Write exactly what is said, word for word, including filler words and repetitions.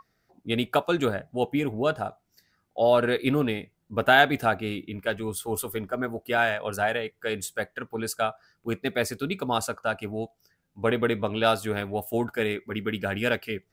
यानी कपल जो है वो अपीयर हुआ था और इन्होंने बताया भी था कि इनका जो सोर्स ऑफ इनकम है वो क्या है। और जाहिर है एक इंस्पेक्टर पुलिस का वो इतने पैसे तो नहीं कमा सकता कि वो बड़े बड़े बंगलाज जो हैं वो अफोर्ड करे, बड़ी बड़ी गाड़ियाँ रखे।